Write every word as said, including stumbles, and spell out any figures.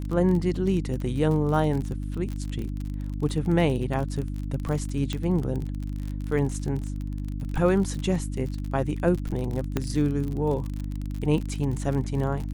splendid leader the young lions of Fleet Street would have made out of the prestige of England. For instance, a poem suggested by the opening of the Zulu War in eighteen seventy-nine.